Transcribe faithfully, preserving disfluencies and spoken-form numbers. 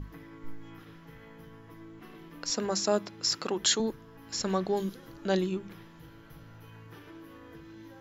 Самосад скручу, самогон налью.